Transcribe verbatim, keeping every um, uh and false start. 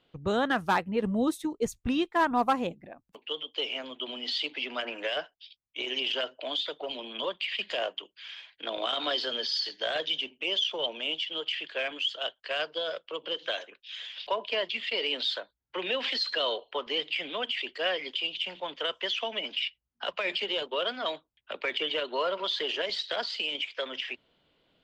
Urbana, Wagner Múcio, explica a nova regra. Todo o terreno do município de Maringá, ele já consta como notificado. Não há mais a necessidade de pessoalmente notificarmos a cada proprietário. Qual que é a diferença? Para o meu fiscal poder te notificar, ele tinha que te encontrar pessoalmente. A partir de agora, não. A partir de agora, você já está ciente que está notificado.